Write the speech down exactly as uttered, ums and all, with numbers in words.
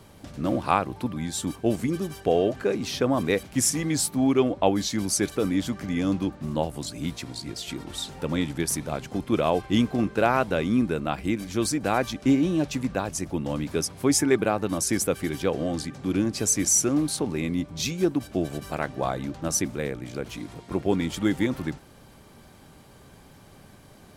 Não raro tudo isso ouvindo polca e chamamé, que se misturam ao estilo sertanejo, criando novos ritmos e estilos. Tamanha diversidade cultural, encontrada ainda na religiosidade e em atividades econômicas, foi celebrada na sexta-feira, dia onze, durante a sessão solene Dia do Povo Paraguaio, na Assembleia Legislativa. Proponente do evento,